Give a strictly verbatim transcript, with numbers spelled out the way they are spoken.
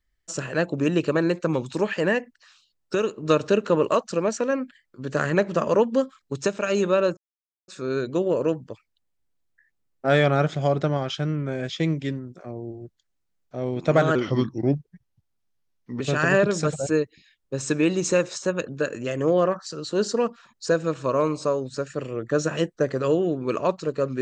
بتفسح هناك، وبيقول لي كمان ان انت لما بتروح هناك تقدر تركب القطر مثلا بتاع هناك بتاع اوروبا، وتسافر اي بلد في جوه اوروبا. ايوه انا عارف الحوار ده، ما عشان شنجن او او تبع ما الاتحاد الاوروبي، مش فانت ممكن عارف تسافر. بس بس بيقول لي سافر سافر ده، يعني هو راح سويسرا وسافر فرنسا وسافر كذا حتة كده، هو بالقطر كان